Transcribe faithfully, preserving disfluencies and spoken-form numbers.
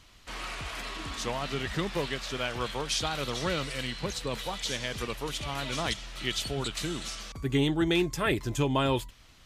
So Antetokounmpo gets to that reverse side of the rim, and he puts the Bucks ahead for the first time tonight. It's four to two. The game remained tight until Miles